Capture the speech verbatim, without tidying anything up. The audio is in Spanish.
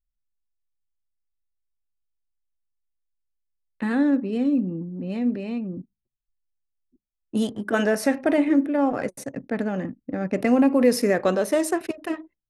Ah, bien, bien, bien. Y, y cuando haces, por ejemplo, es- perdona, ya va, que tengo una curiosidad, cuando haces esas fiestas